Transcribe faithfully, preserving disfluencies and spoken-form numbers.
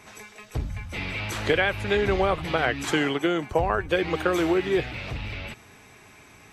Good afternoon and welcome back to Lagoon Park. Dave McCurley with you.